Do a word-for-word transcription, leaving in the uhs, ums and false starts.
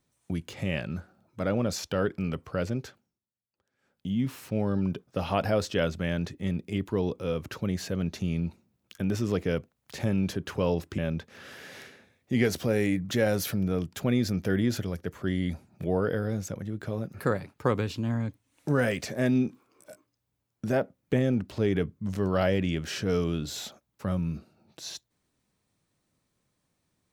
we can, but I want to start in the present. You formed the Hot House Jazz Band in April of twenty seventeen, and this is like a ten to twelve band. You guys play jazz from the twenties and thirties, sort of like the pre-war era. Is that what you would call it? Correct. Prohibition era. Right. And that band played a variety of shows from